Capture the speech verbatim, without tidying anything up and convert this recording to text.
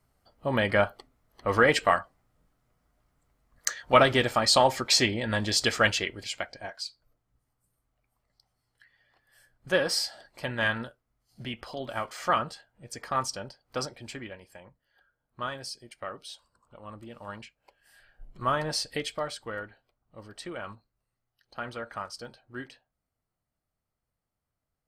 omega over h bar. What I get if I solve for c and then just differentiate with respect to x. This can then be pulled out front. It's a constant, doesn't contribute anything. Minus h bar, oops, don't want to be in orange, minus h bar squared over two m times our constant, root